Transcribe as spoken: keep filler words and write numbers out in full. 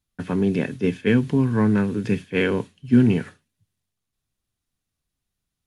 la familia DeFeo por Ronald DeFeo júnior